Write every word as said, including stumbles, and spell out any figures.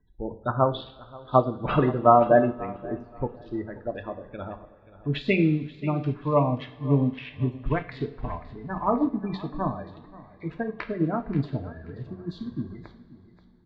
But the house hasn't rallied around anything, so it's tough to see exactly how that's going to happen. We've seen Nigel Farage launch his Brexit party. Now, I wouldn't be surprised if they clean up in some areas and you see this.